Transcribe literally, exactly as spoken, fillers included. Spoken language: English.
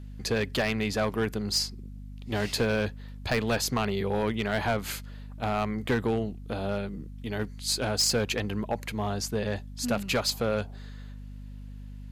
to game these algorithms, you know, to pay less money, or, you know, have um, Google, uh, you know, uh, search engine optimize their stuff mm. just for